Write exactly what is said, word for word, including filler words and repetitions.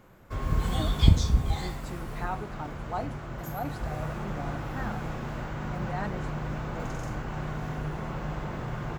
to have the kind of life and lifestyle that you want to have. And that is